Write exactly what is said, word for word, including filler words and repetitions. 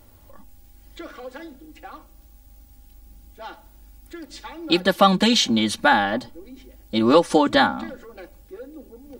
If the foundation is bad, it will fall down.